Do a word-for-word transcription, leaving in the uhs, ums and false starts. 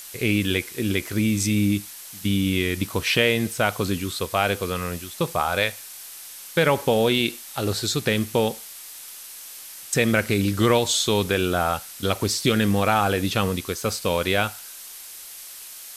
e le, le crisi di, di coscienza, cosa è giusto fare, cosa non è giusto fare, però poi allo stesso tempo sembra che il grosso della, della questione morale, diciamo, di questa storia